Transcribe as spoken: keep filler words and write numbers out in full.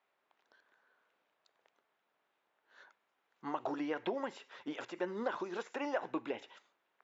Могу ли я думать? Я в тебя нахуй расстрелял бы, блядь.